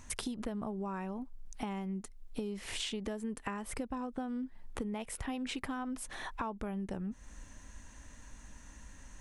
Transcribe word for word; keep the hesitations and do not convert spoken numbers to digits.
keep them a while, and if she doesn't ask about them the next time she comes, I'll burn them.